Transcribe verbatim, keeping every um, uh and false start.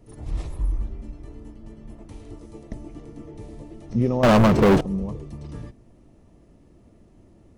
You know what? I'm gonna throw some more.